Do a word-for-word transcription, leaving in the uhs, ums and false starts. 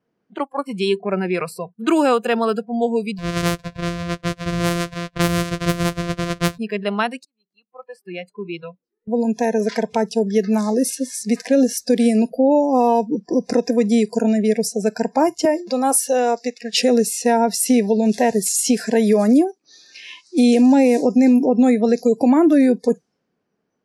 до протидії коронавірусу. Вдруге отримали допомогу від для медиків, які протистоять ковіду. Волонтери Закарпаття об'єдналися, відкрили сторінку протидії коронавірусу Закарпаття. До нас підключилися всі волонтери з всіх районів. І ми одним, одною великою командою